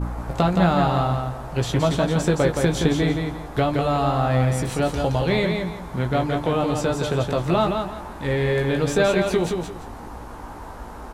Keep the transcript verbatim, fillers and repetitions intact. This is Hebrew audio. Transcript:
קטן מהרשימה שאני עושה באקסל שלי, גם לספריית חומרים וגם לכל הנושא הזה של הטבלה, לנושא הריצוף.